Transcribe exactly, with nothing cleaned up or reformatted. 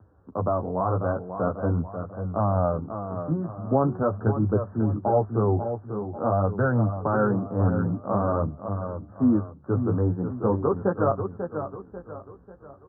about a lot of that stuff, and uh, she's one tough cookie, but she's also uh, very inspiring, and uh, she is just amazing. So go check out. Go check out. Go check out. Go check out.